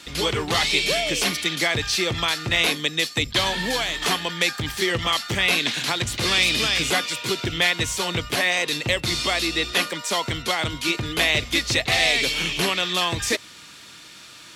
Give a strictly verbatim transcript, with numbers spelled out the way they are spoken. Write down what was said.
with a rocket, cause Houston gotta cheer my name. And if they don't, what? I'ma make them fear my pain. I'll explain, cause I just put the madness on the pad. And everybody that think I'm talking about, I'm getting mad. Get your ag, run along, take